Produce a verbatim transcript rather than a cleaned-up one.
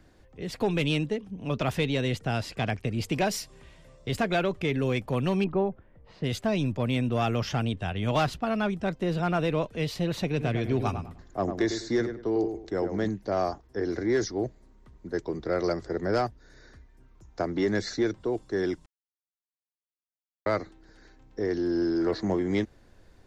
¿Es conveniente otra feria de estas características? Está claro que lo económico se está imponiendo a lo sanitario. Gaspar Navitartes Ganadero es el secretario de U G A M. Aunque es cierto que aumenta el riesgo de contraer la enfermedad, también es cierto que el, el los movimientos